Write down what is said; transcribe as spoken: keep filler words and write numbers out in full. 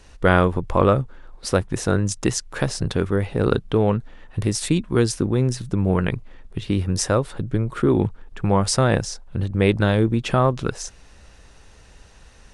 brow of Apollo was like the sun's disk crescent over a hill at dawn, and his feet were as the wings of the morning, but he himself had been cruel to Marsyas, and had made Niobe childless.